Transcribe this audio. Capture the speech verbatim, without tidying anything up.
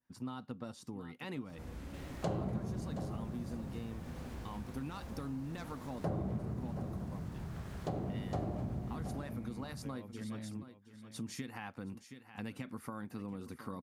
It's not the best story. Anyway, there's just like zombies in the game, um, but they're not. They're never called zombies. They're called the corrupted. And I was just laughing because last night just like some, some shit happened, and they kept referring to them as the corrupted.